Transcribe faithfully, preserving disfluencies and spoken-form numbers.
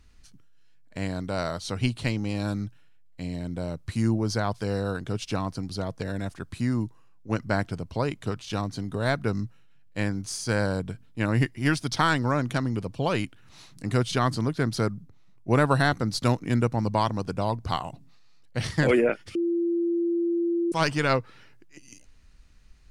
And uh, so he came in, and uh, Pugh was out there, and Coach Johnson was out there. And after Pugh went back to the plate, Coach Johnson grabbed him and said, you know, here's the tying run coming to the plate. And Coach Johnson looked at him and said, whatever happens, don't end up on the bottom of the dog pile. And oh, yeah. Like, you know,